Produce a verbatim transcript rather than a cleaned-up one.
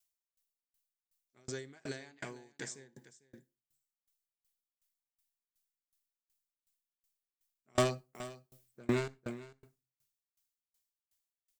آه، زي مقلة يعني او تسالي. اه اه، تمام تمام.